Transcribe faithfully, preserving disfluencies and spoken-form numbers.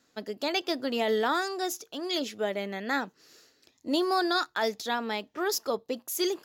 நமக்கு கிடைக்கக்கூடிய longest English word என்னென்னா நிமோனோ அல்ட்ரா மைக்ரோஸ்கோபிக் சிலிக்